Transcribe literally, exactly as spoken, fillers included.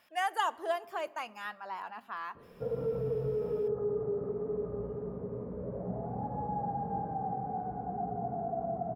เนื่องจากเพื่อนเคยแต่งงานมาแล้วนะคะ